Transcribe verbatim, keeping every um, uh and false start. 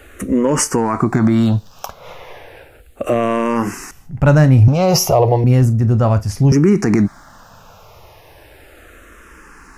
množstvo ako keby uh, predajných miest alebo miest, kde dodávate služby, tak je